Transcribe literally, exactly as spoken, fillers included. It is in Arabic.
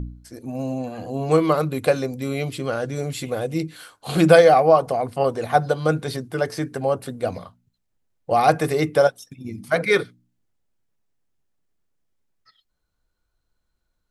ومهم عنده يكلم دي ويمشي مع دي ويمشي مع دي ويضيع وقته على الفاضي لحد ما انت شلت لك ست مواد في الجامعة وقعدت تعيد ثلاث سنين، فاكر؟